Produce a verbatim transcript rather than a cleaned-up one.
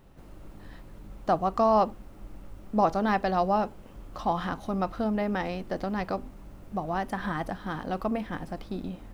แต่ว่าก็บอกเจ้านายไปแล้วว่าขอหาคนมาเพิ่มได้ไหมแต่เจ้านายก็บอกว่าจะหาจะหาแล้วก็ไม่หาสักที